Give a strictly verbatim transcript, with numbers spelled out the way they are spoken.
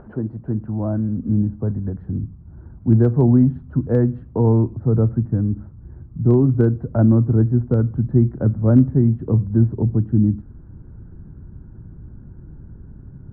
twenty twenty-one municipal election. We therefore wish to urge all South Africans, those that are not registered, to take advantage of this opportunity.